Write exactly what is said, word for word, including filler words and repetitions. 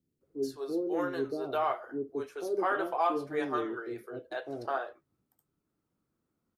was born in Zadar, which was part of Austria-Hungary at the time.